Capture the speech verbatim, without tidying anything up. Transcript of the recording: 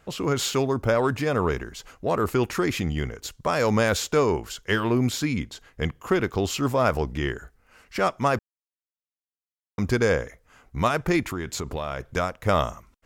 Also has solar power generators, water filtration units, biomass stoves, heirloom seeds, and critical survival gear. Shop My today. my patriot supply dot com.